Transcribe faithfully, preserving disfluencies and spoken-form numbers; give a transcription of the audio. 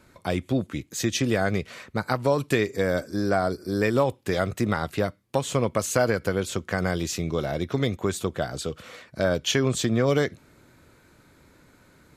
ai pupi siciliani, ma a volte eh, la, le lotte antimafia possono passare attraverso canali singolari, come in questo caso. Eh, c'è un signore